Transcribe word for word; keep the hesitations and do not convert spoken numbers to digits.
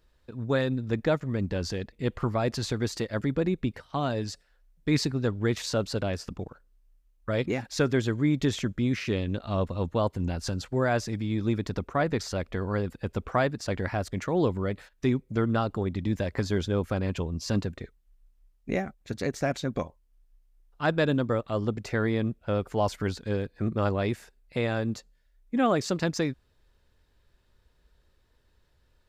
When the government does it, it provides a service to everybody because basically the rich subsidize the poor, right? Yeah. So there's a redistribution of, of wealth in that sense. Whereas if you leave it to the private sector, or if, if the private sector has control over it, they, they're not going to do that because there's no financial incentive to. Yeah, it's, it's that simple. I've met a number of uh, libertarian uh, philosophers uh, in my life. And, you know, like sometimes they,